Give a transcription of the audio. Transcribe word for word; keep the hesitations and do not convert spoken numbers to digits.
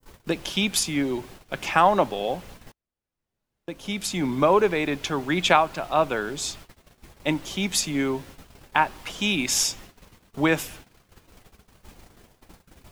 that keeps you accountable, that keeps you motivated to reach out to others, and keeps you at peace with